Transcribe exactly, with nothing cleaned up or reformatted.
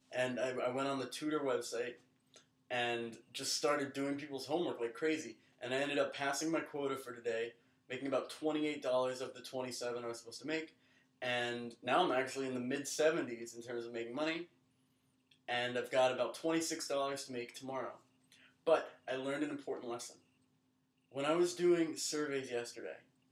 and I, I went on the tutor website and just started doing people's homework like crazy. And I ended up passing my quota for today, making about twenty-eight dollars of the twenty-seven I was supposed to make. And now I'm actually in the mid seventies in terms of making money. And I've got about twenty-six dollars to make tomorrow. But I learned an important lesson. When I was doing surveys yesterday,